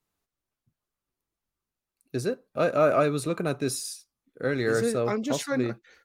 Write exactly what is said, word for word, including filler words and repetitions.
Is it? I I I was looking at this earlier, Is it? so I'm just trying possibly to